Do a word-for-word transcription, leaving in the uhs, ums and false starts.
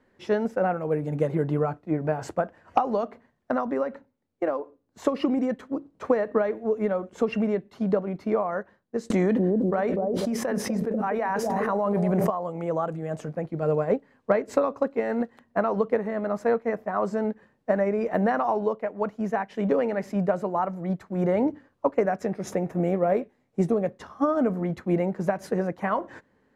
and I don't know what you're gonna get here, D-Rock, do your best, but I'll look and I'll be like, you know, social media tw twit, right? Well, you know, social media T W T R, this dude, right? He says he's been, I asked, how long have you been following me? A lot of you answered, thank you, by the way, right? So I'll click in and I'll look at him and I'll say, okay, one thousand eighty, and then I'll look at what he's actually doing and I see he does a lot of retweeting. Okay, that's interesting to me, right? He's doing a ton of retweeting because that's his account.